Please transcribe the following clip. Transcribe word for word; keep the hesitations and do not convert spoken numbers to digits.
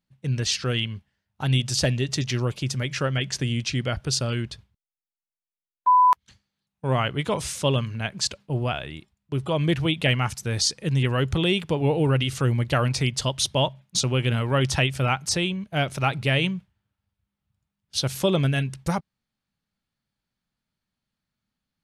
in the stream. I need to send it to Jaruki to make sure it makes the YouTube episode. Right, we got Fulham next away. We've got a midweek game after this in the Europa League, but we're already through and we're guaranteed top spot. So we're going to rotate for that team, uh, for that game. So Fulham and then that